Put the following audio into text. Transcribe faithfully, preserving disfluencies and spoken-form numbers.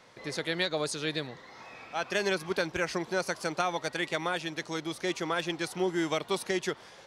Tiesiog jie mėgavosi žaidimu. A, treneris būtent prieš rungtynes akcentavo, kad reikia mažinti klaidų skaičių, mažinti smūgių į vartus skaičių.